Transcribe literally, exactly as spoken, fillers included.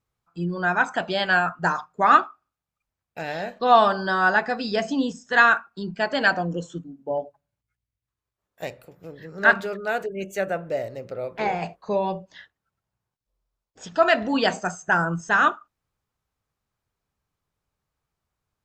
in una vasca piena d'acqua Eh? con la caviglia sinistra incatenata a un grosso tubo. Ecco, una Ah, giornata iniziata bene proprio. ecco, siccome è buia sta stanza,